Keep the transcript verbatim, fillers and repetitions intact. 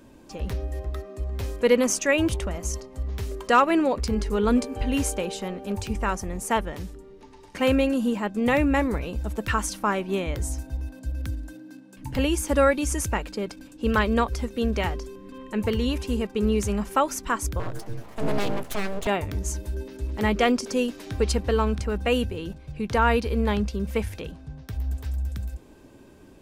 But in a strange twist, Darwin walked into a London police station in two thousand seven, claiming he had no memory of the past five years. Police had already suspected he might not have been dead and believed he had been using a false passport in the name of John Jones, an identity which had belonged to a baby who died in nineteen fifty.